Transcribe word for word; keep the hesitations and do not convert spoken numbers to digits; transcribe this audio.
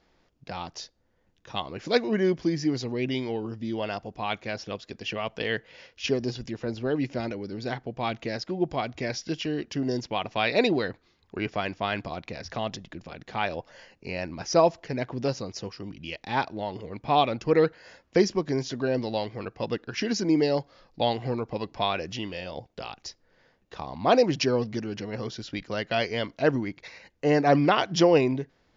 dot com. If you like what we do, please leave us a rating or review on Apple Podcasts. It helps get the show out there. Share this with your friends wherever you found it, whether it was Apple Podcasts, Google Podcasts, Stitcher, TuneIn, Spotify, anywhere where you find fine podcast content. You can find Kyle and myself. Connect with us on social media at Longhorn Pod on Twitter, Facebook, and Instagram, The Longhorn Republic, or shoot us an email, longhornrepublicpod at gmail dot com. My name is Gerald Goodrich. I'm your host this week, like I am every week, and I'm not joined